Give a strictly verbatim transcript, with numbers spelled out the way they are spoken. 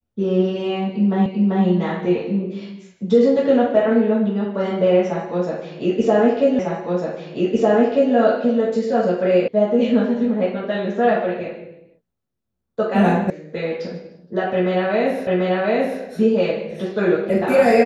Que ima imagínate, mm, s yo siento que los perros y los niños pueden ver esas cosas, y y ¿sabes qué es y sabes qué es lo qué es lo chistoso? Pero fíjate que no te terminé de contar la historia porque tocaron, de hecho. La primera vez primera vez dije: "Yo estoy loquita".